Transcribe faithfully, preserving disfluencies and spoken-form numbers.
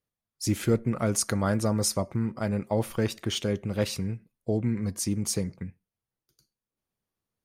Sie führten als gemeinsames Wappen einen aufrecht gestellten Rechen, oben mit sieben Zinken.